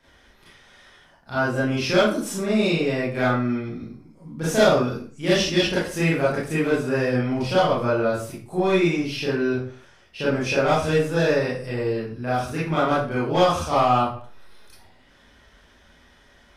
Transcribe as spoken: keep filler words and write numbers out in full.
אז אני שואל את עצמי גם, בסדר, יש, יש תקציב, והתקציב הזה מאושר, אבל הסיכוי של, של הממשלה אחרי זה להחזיק מעמד ברוח ה...